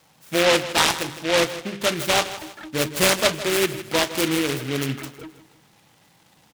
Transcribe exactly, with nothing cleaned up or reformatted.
forth, back and forth. Who comes up? The Tampa Bay Buccaneers winning